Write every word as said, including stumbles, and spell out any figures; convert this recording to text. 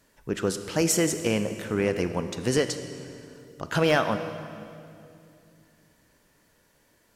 which was places in Korea they want to visit. But coming out on